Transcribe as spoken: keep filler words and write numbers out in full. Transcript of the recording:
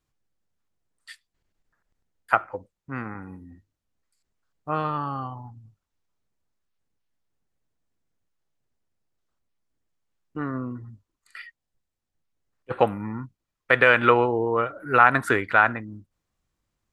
ครับผมอืมเอออืมเดี๋ยวผมไปเดินรูร้านหนังสืออีกร้านหนึ่ง